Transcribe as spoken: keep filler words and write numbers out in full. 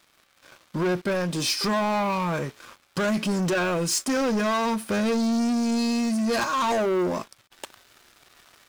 Rip and destroy, breaking down, steal your face. Ow!